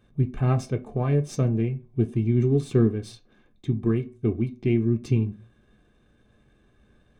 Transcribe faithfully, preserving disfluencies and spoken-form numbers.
We passed a quiet Sunday with the usual service to break the weekday routine.